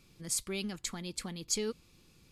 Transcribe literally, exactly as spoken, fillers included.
In the spring of twenty twenty-two,